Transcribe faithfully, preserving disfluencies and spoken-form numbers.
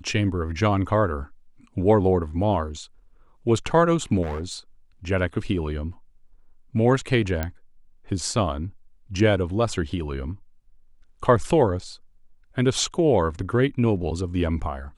chamber of John Carter, warlord of Mars, was Tardos Mors, Jeddak of Helium, Mors Kajak, his son, Jed of Lesser Helium, Carthoris, and a score of the great nobles of the empire.